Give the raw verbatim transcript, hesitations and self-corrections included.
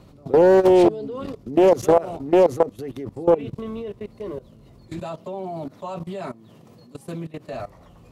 Mesa pour ce qu'il faut. Il n'attend pas bien de ce militaire.